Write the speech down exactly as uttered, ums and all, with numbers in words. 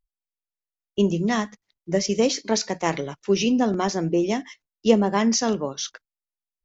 Indignat, decideix rescatar-la fugint del mas amb ella i amagant-se al bosc.